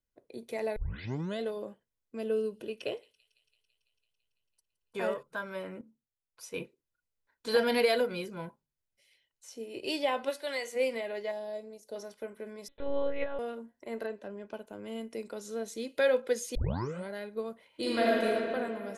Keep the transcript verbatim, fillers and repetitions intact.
y que a la vez me lo, me lo duplique. A ver, Yo también, sí. Yo también haría lo mismo. sí, y ya pues con ese dinero ya en mis cosas, por ejemplo, en mi estudio, en rentar mi apartamento, en cosas así, pero pues sí, ahorrar algo, invertirlo para no gastar.